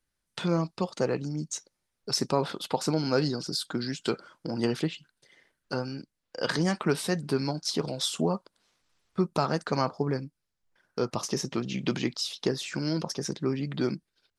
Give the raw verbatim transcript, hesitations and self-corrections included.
peu importe à la limite, c'est pas forcément mon avis, hein, c'est ce que juste on y réfléchit. Euh, Rien que le fait de mentir en soi peut paraître comme un problème. Euh, parce qu'il y a cette logique d'objectification, parce qu'il y a cette logique de